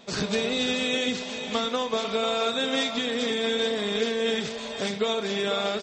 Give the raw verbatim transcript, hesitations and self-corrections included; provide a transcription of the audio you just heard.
وقتی منو بغل میگیری انگاری از